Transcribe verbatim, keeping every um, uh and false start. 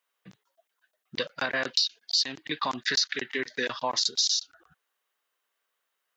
The Arabs simply confiscated their horses.